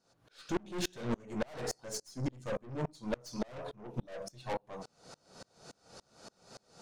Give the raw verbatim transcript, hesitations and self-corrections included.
Stündlich stellen Regional-Express-Züge die Verbindung zum nationalen Knoten Leipzig Hauptbahnhof.